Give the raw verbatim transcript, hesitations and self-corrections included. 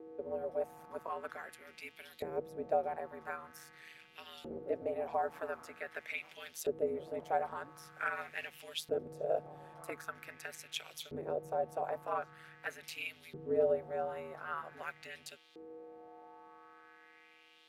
Similar with, with all the guards, we were deep in our gaps. We dug on every bounce. Um, it made it hard for them to get the pain points that they usually try to hunt, um, and it forced them to take some contested shots from the outside. So I thought as a team we really, really uh, locked into